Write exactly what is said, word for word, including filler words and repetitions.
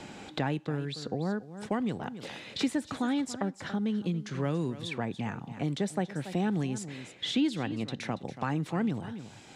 diapers, or formula. She says clients are coming in droves right now, and just like her families, she's running into trouble buying formula.